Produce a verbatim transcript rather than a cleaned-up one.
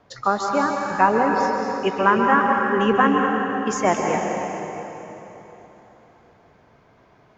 Escòcia, Gal·les, Irlanda, Líban i Sèrbia.